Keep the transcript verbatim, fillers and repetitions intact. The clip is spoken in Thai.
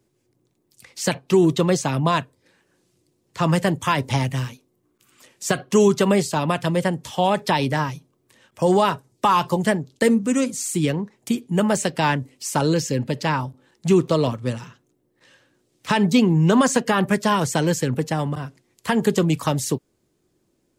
ศัตรูจะไม่สามารถทำให้ท่านพ่ายแพ้ได้ศัตรูจะไม่สามารถทำให้ท่านท้อใจได้เพราะว่าปากของท่านเต็มไปด้วยเสียงที่นมัสการสรรเสริญพระเจ้าอยู่ตลอดเวลาท่านยิ่งนมัสการพระเจ้าสรรเสริญพระเจ้ามากท่านก็จะมีความสุข